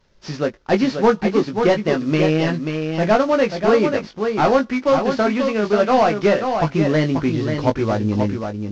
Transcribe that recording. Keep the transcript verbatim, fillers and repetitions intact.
She's like, I just like, want people to want get people them, to man. Get them, man. Like, I don't want to explain, like, them. explain I want people I to want start people using it and be like, oh, I get it. Oh, Fucking landing pages and copywriting and